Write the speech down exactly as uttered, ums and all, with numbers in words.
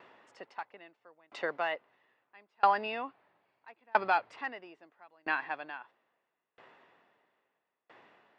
to tuck it in for winter, but I'm telling you, I could have about ten of these and probably not have enough.